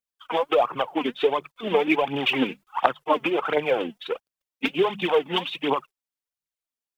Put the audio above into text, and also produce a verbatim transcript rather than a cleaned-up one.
В складах находятся вакцины, они вам нужны, а склады охраняются. Идемте возьмем себе вакцину.